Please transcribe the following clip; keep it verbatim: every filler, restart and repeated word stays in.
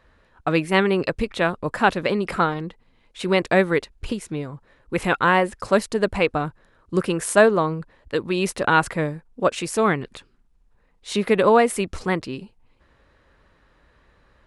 of examining a picture or cut of any kind, she went over it piecemeal, with her eyes close to the paper, looking so long that we used to ask her what she saw in it. She could always see plenty.